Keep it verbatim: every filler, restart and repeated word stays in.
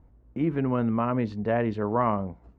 even when mommies and daddies are wrong,